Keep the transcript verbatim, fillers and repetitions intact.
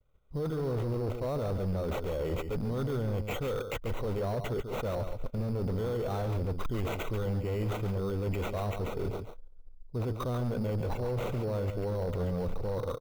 Murder was a little thought of in those days, but murder in a church, before the altar itself, and under the very eyes of the priests who were engaged in their religious offices, was a crime that made the whole civilized world ring with horror.